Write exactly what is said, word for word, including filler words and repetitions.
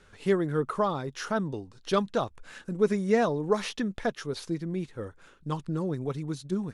hearing her cry, trembled, jumped up, and with a yell rushed impetuously to meet her, not knowing what he was doing.